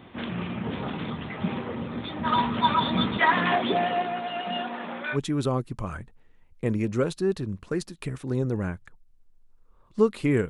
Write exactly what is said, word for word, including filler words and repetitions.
which he was occupied, and he addressed it and placed it carefully in the rack. "Look here,"